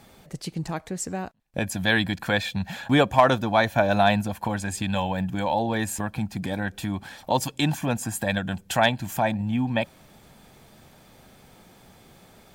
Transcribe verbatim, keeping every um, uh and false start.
that you can talk to us about? That's a very good question. We are part of the Wi-Fi Alliance, of course, as you know, and we're always working together to also influence the standard and trying to find new mechanisms